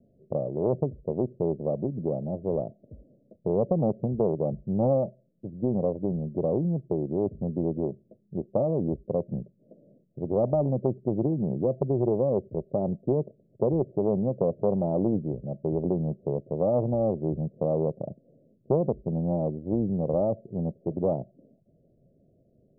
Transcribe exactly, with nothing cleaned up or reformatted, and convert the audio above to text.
про лошадь, что вышла из воды, где она жила. И этом очень долго. Но в день рождения героини появилась на берегу и стала есть тростник. С глобальной точки зрения я подозреваю, что сам текст, скорее всего, некая форма аллюзии на появление чего-то важного в жизни человека. Чего-то, что меняет жизнь раз и навсегда.